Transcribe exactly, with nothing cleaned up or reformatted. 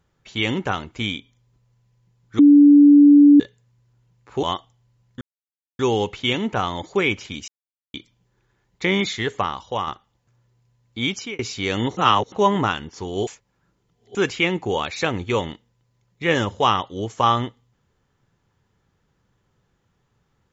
平等地。普入平等会体系，真实法化，一切行化光满足，自天果圣用，任化无方。